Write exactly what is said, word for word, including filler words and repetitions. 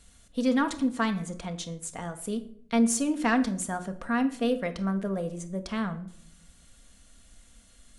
He did not confine his attentions to Elsie, and soon found himself a prime favorite among the ladies of the town.